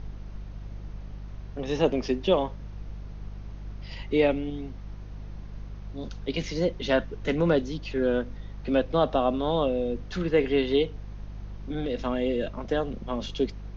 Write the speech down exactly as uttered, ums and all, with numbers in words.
C'est ça, donc c'est dur. Hein. Et, euh, et qu'est-ce que je disais? J'ai Telmo m'a dit que, que maintenant, apparemment, euh, tous les agrégés, mais, enfin, et internes, enfin, surtout